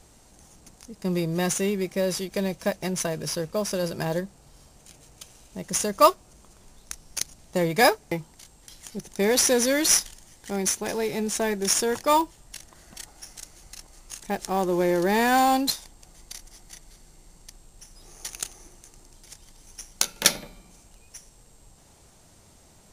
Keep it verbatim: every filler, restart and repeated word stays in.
It can be messy because you're going to cut inside the circle, so it doesn't matter. Make a circle. There you go. With a pair of scissors, going slightly inside the circle. Cut all the way around.